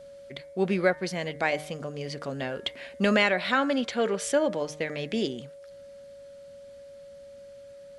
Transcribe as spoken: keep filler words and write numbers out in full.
will be represented by a single musical note, no matter how many total syllables there may be.